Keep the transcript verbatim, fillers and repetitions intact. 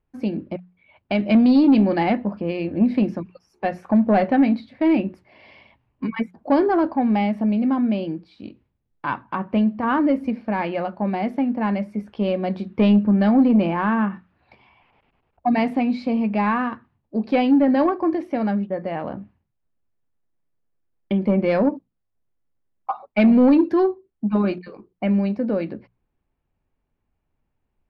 Assim, é, é, é mínimo, né? Porque, enfim, são duas espécies completamente diferentes. Mas quando ela começa minimamente a, a tentar decifrar e ela começa a entrar nesse esquema de tempo não linear, começa a enxergar o que ainda não aconteceu na vida dela, entendeu? É muito doido, é muito doido.